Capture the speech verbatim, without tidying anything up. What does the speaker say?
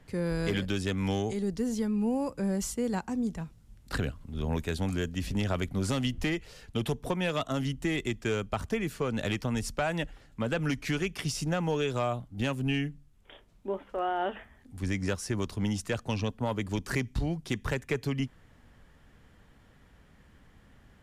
Que... Et le deuxième mot ? Et le deuxième mot, euh, c'est la Hamida. Très bien, nous aurons l'occasion de la définir avec nos invités. Notre première invitée est euh, par téléphone, elle est en Espagne, Madame le curé Cristina Morera. Bienvenue. Bonsoir. Vous exercez votre ministère conjointement avec votre époux qui est prêtre catholique.